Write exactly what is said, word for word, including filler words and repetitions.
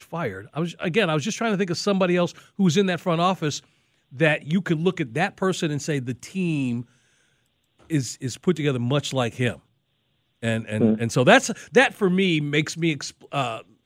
fired. I was again, I was just trying to think of somebody else who was in that front office that you could look at that person and say the team is is put together much like him. And and, mm-hmm. and so that's that for me makes me exp- uh,